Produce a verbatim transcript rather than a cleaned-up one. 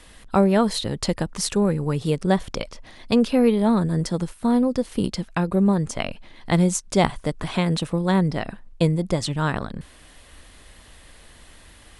Ariosto took up the story where he had left it and carried it on until the final defeat of Agramonte and his death at the hands of Orlando in the desert island.